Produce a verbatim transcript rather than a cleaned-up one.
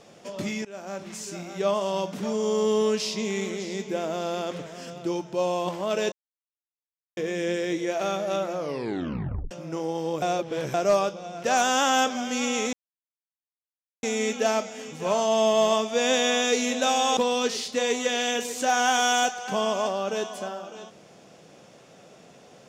پیرن سیاه پوشیدم دوباره نوحه را دم میدم وا ویلا کشته صد پاره تن